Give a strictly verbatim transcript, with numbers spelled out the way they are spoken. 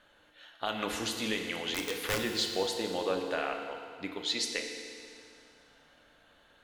Hanno fusti legnosi e foglie disposte in modo alterno, di consistenza.